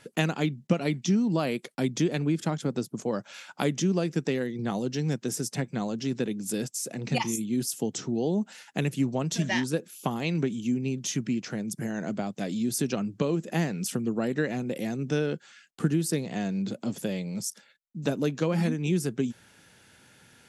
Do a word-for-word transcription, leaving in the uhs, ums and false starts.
And I, but I do like, I do, and we've talked about this before, I do like that they are acknowledging that this is technology that exists and can yes. be a useful tool. And if you want to use it, fine, but you need to be transparent about that usage on both ends, from the writer end and the producing end of things, that like, go ahead and use it, but